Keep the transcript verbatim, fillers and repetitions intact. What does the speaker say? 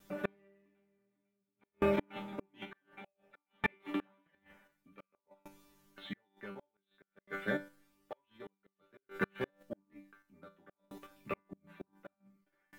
cafè, posi el cafetet cafè únic, natural, reconfortant,